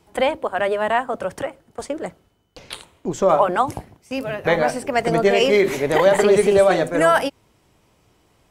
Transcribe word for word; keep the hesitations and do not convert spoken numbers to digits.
tres, pues ahora llevarás otros tres. ¿Es posible? Usoa. ¿O no? Sí, pero además es que me tengo me que ir. que ir. Que te voy a permitir sí, sí, que te vayas, pero... No, y